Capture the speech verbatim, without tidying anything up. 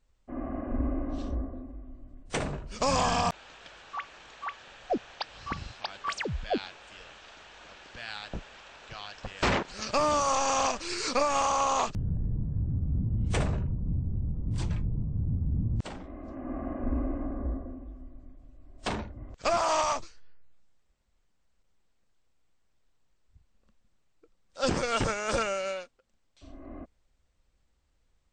Ah! I've got a bad feeling. A bad goddamn. Ah! Ah! Ah!